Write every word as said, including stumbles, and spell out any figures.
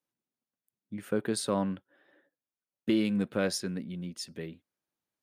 You focus on being the person that you need to be.